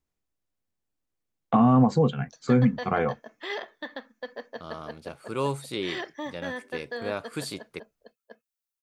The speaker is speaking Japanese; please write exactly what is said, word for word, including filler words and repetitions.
ああ、まあそうじゃない。そういうふうに捉えよう。ああ、じゃあ不老不死じゃなくて、これは不死って